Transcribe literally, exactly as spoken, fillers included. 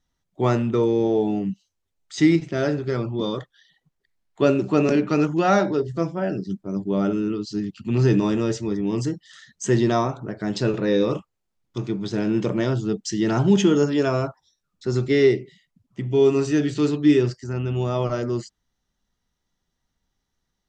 Cuando, sí, la verdad siento que era buen jugador. Cuando, cuando él, cuando él jugaba, cuando jugaba, no sé, cuando jugaban los equipos, no sé, noveno, décimo, décimo, once, se llenaba la cancha alrededor, porque pues era en el torneo, eso se, se llenaba mucho, ¿verdad? Se llenaba. O sea, eso que, tipo, no sé si has visto esos videos que están de moda ahora de los